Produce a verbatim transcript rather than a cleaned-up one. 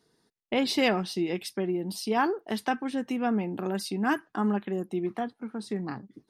Eixe oci experiencial està positivament relacionat amb la creativitat professional.